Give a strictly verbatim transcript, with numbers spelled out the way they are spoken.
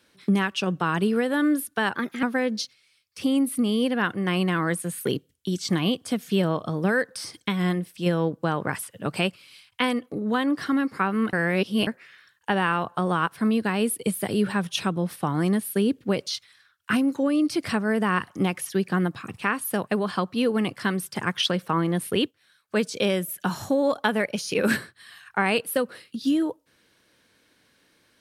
natural body rhythms, but on average, teens need about nine hours of sleep each night to feel alert and feel well rested, okay? And one common problem I hear about a lot from you guys is that you have trouble falling asleep, which I'm going to cover that next week on the podcast. So I will help you when it comes to actually falling asleep, which is a whole other issue. All right. So you